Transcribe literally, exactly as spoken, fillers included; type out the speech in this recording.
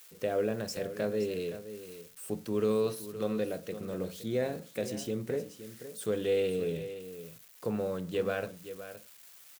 te hablan acerca de futuros donde la tecnología casi siempre suele como llevar